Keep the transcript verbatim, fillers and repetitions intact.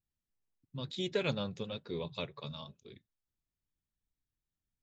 まあ聞いたらなんとなくわかるかなという。